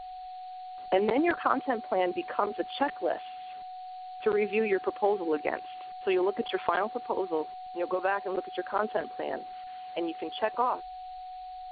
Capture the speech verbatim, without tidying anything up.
And then your content plan becomes a checklist to review your proposal against. So you'll look at your final proposal, and you'll go back and look at your content plan, and you can check off